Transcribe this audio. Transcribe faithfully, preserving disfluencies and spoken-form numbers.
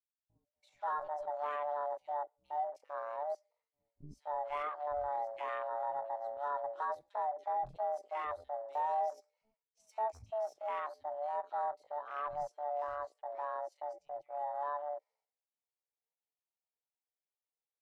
Stroppers were riding on the field pace cars, so that one was down a little bit as well. The bus put thirteen snaps from base, sixteen snaps from nickel, to obviously lost about sixteen through eleven.